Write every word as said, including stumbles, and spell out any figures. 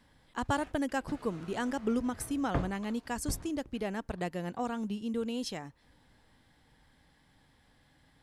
Aparat penegak hukum dianggap belum maksimal menangani kasus tindak pidana perdagangan orang di Indonesia.